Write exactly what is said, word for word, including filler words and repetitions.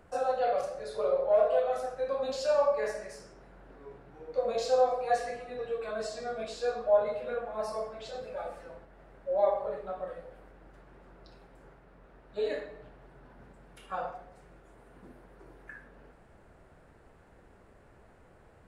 क्या कर सकते हैं इसको और क्या कर सकते हैं, तो मिक्सचर ऑफ गैस लिख सकते हैं। तो मिक्सचर ऑफ गैस लिखेंगे तो जो केमिस्ट्री में mixture molecular mass of mixture निकालते हो वो आपको लिखना पड़ेगा, ठीक है। हाँ